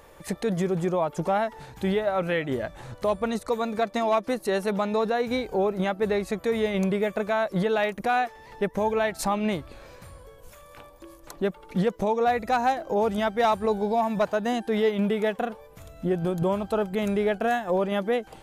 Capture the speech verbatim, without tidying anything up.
देख सकते हो जीरो जीरो आ चुका है, तो ये अब रेडी है। तो अपन इसको बंद करते हैं वापस, ऐसे बंद हो जाएगी। और यहाँ पे देख सकते हो ये इंडिकेटर का है, ये लाइट का है, ये फॉग लाइट सामने, ये ये फॉग लाइट का है। और यहाँ पे आप लोगों को हम बता दें तो ये इंडिकेटर, ये दो, दोनों तरफ के इंडिकेटर हैं। और यहाँ पे